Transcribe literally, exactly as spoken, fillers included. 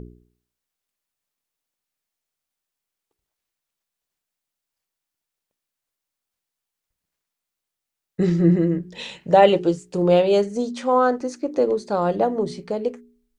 Dale, pues tú me habías dicho antes que te gustaba la música electrónica.